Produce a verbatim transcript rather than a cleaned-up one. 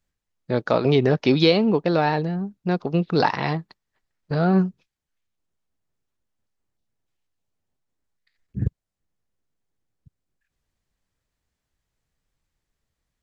Rồi còn cái gì nữa, kiểu dáng của cái loa nó nó cũng lạ đó.